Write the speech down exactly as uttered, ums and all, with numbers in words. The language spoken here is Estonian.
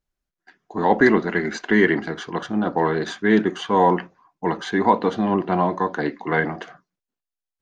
Kui abielude registreerimiseks oleks õnnepalu ees veel üks saal, oleks see juhataja sõnul täna ka käiku läinud.